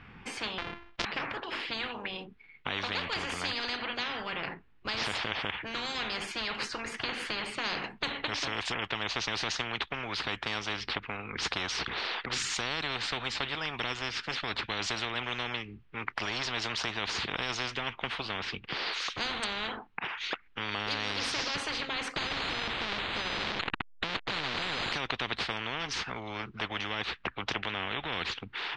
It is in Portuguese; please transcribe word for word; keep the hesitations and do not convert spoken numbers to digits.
Assim, a capa do filme, Aí vem qualquer coisa tudo, assim, né? eu lembro na hora. Mas nome, assim, eu costumo esquecer, sabe? Eu, sou, eu, sou- eu também sou assim, eu sou assim muito com música, aí tem às vezes, tipo, um- esqueço. Sério, eu sou ruim só de lembrar, às vezes que você falou, tipo, às vezes eu lembro o nome em inglês, mas eu não sei, eu- às vezes dá uma confusão, assim. Aham. E, e você Mas gosta de mais qual cantor? aquela que eu tava te falando antes, o The Good Wife, o Tribunal, eu gosto.